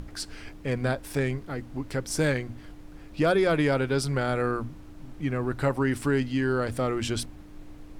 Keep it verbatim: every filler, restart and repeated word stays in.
And that thing, I kept saying, yada, yada, yada, doesn't matter, you know, recovery for a year. I thought it was just